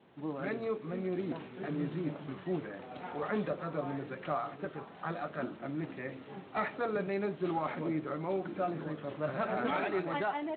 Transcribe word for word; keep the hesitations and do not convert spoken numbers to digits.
من من يريد أن يزيد نفوذه وعنده قدر من الذكاء، أعتقد على الأقل أملكه أحسن لأنه ينزل واحد ويدعمه وبالتالي يسيطر له.